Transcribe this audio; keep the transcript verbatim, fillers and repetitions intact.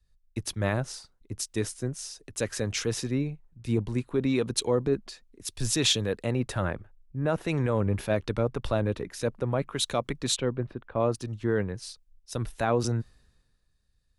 Its mass, its distance, its eccentricity, the obliquity of its orbit, its position at any time. Nothing known, in fact, about the planet except the microscopic disturbance it caused in Uranus some thousand